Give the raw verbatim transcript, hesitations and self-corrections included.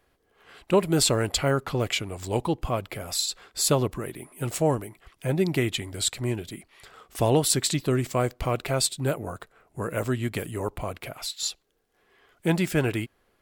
Don't miss our entire collection of local podcasts celebrating, informing, and engaging this community. Follow sixty thirty-five Podcast Network wherever you get your podcasts. In Dfinity,